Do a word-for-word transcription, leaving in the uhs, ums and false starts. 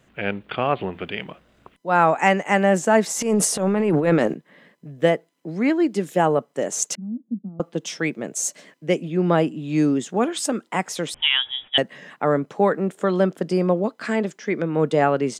and cause lymphedema. Wow. And, and as I've seen so many women that really develop this, tell us about the treatments that you might use. What are some exercises that are important for lymphedema? What kind of treatment modalities